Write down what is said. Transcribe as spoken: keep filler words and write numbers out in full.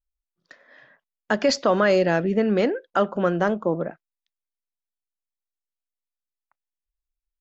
Aquest home era, evidentment, el comandant Cobra.